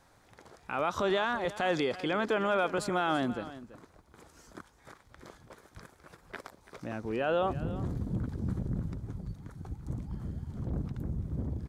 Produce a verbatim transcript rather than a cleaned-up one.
Abajo ya está el diez, kilómetro nueve aproximadamente. Venga, cuidado.